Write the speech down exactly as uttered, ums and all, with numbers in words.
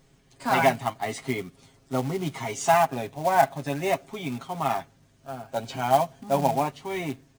ในการทำไอศครีมเราไม่มีใครทราบเลยเพราะว่าเขาจะเรียกผู้หญิงเข้ามาตอนเช้าเราบอกว่าช่วย